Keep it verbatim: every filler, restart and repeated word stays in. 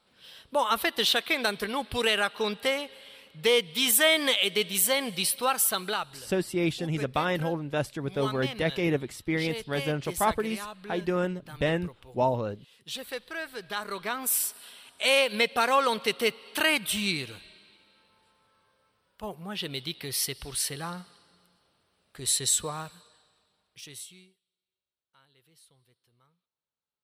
Bon, en fait, chacun d'entre nous pourrait raconter des dizaines et des dizaines d'histoires semblables. Association, he's a buy and hold investor with over a decade of experience in residential properties. How you doing? Ben Walhood. J'ai fait preuve d'arrogance et mes paroles ont été très dures. Bon, moi je me dis que c'est pour cela que ce soir, Jésus